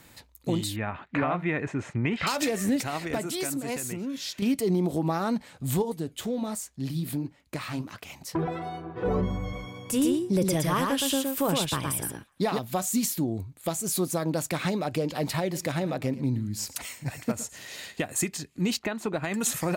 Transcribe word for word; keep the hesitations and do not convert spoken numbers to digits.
Und, ja, Kaviar ja. ist es nicht. Kaviar ist es nicht. Kaviar Bei ist diesem es Essen nicht. steht in dem Roman, wurde Thomas Lieven Geheimagent. Die literarische Vorspeise. Ja, ja, was siehst du? Was ist sozusagen das Geheimagent, ein Teil des Geheimagent-Menüs? Etwas, ja, es sieht nicht ganz so geheimnisvoll